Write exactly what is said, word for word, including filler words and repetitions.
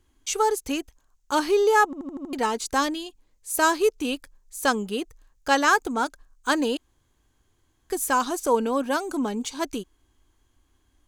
શ્વર સ્થિત અહિલ્યા બાઈની રાજધાની સાહિત્યિક, સંગીત, કલાત્મક અને સાહસોનો રંગમંચ હતી.